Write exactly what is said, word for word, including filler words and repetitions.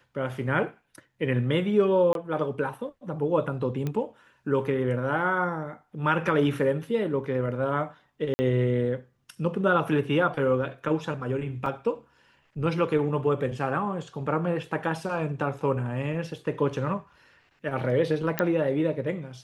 pero al final, en el medio largo plazo, tampoco a tanto tiempo, lo que de verdad marca la diferencia y lo que de verdad eh, no da la felicidad, pero causa el mayor impacto, no es lo que uno puede pensar, ¿no? Es comprarme esta casa en tal zona, es este coche, no, no. Al revés, es la calidad de vida que tengas.